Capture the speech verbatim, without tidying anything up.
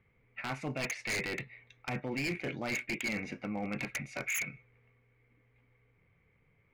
Hasselbeck stated, "I believe that life begins at the moment of conception."